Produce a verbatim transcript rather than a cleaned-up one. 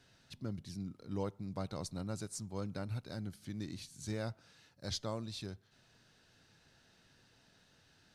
nicht mehr mit diesen Leuten weiter auseinandersetzen wollen, dann hat er eine, finde ich, sehr erstaunliche